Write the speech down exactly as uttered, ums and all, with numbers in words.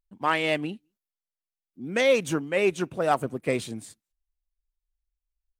Miami. Major, major playoff implications.